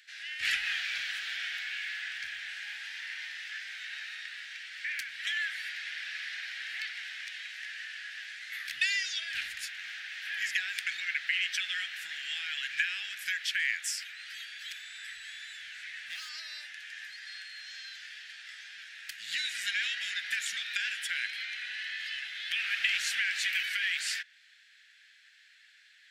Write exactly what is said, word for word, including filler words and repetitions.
These guys have been looking to beat each other up for a while, and now it's their chance. Uh-oh. Uses an elbow to disrupt that attack. Ah, knee smash in the face.